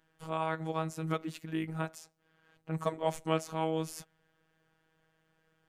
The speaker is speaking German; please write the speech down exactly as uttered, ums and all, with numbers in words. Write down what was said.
fragen, woran es denn wirklich gelegen hat, dann kommt oftmals raus,